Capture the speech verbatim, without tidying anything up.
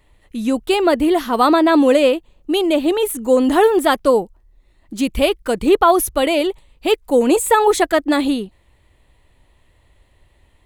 यू.के.मधील हवामानामुळे मी नेहमीच गोंधळून जातो, जिथे कधी पाऊस पडेल हे कोणीच सांगू शकत नाही.